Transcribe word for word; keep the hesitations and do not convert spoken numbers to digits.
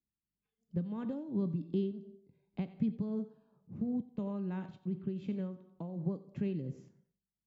The model will be aimed at people who tow large recreational or work trailers